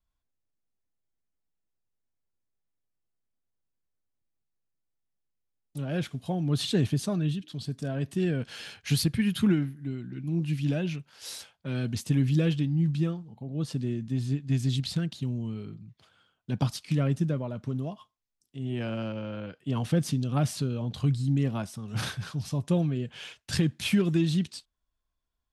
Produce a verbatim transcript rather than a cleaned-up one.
Ouais, je comprends. Moi aussi, j'avais fait ça en Égypte. On s'était arrêté. Euh, je sais plus du tout le, le- le nom du village, euh, mais c'était le village des Nubiens. Donc, en gros, c'est des, des- des Égyptiens qui ont euh, la particularité d'avoir la peau noire. Et, euh, et en fait, c'est une race, euh, entre guillemets, race, hein, on s'entend, mais très pure d'Égypte.